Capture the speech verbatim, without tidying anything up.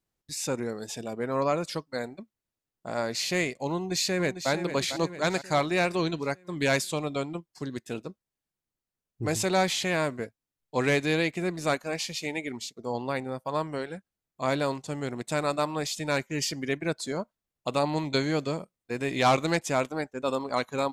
sarıyor mesela. Ben oralarda çok beğendim. Ee, şey onun dışı evet ben de başında ok- ben de karlı yerde oyunu bıraktım. Bir ay sonra döndüm full bitirdim. Hı hı. Mesela şey abi o R D R ikide biz arkadaşla şeyine girmiştik bir de online'ına falan böyle. Hala unutamıyorum. Bir tane adamla işte yine arkadaşım birebir atıyor. Adam bunu dövüyordu. Dedi yardım et yardım et dedi. Adamı arkadan